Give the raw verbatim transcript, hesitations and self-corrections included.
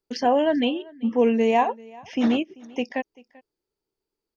Qualsevol anell booleà finit té característiques.